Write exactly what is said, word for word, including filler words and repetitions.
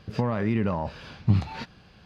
before I eat it all.